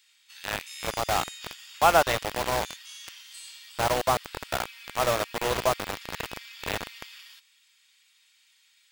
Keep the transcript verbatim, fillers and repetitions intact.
まだ、まだね、ここのナローバンドですから、まだまだブロードバンドですね。